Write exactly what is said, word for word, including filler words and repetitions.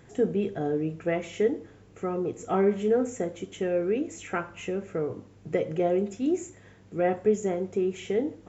to be a regression from its original statutory structure from that guarantees representation